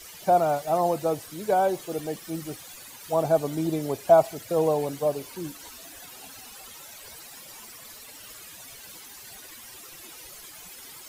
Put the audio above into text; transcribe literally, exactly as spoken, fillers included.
kind of, I don't know what it does for you guys, but it makes me just want to have a meeting with Pastor Pillow and Brother Sheets.